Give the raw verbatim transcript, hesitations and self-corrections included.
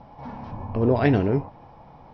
Oh, not I know.